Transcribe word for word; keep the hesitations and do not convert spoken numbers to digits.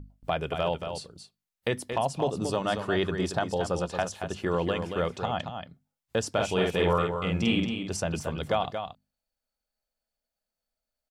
by the developers. It's possible that the Zona created these temples as a test for the hero Link throughout time, especially if they were indeed descended from the god.